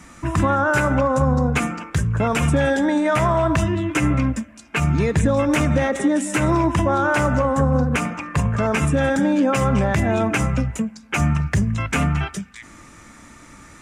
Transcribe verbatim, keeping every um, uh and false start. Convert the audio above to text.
Forward, come turn me on. You told me that you're so forward, come turn me on now.